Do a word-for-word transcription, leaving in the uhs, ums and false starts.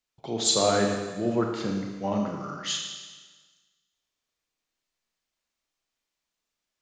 Local side Wolverton Wanderers.